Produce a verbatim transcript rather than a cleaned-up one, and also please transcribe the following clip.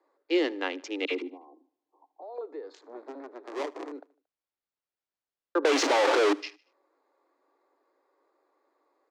in nineteen eighty-one. All of this was under the direction of baseball coach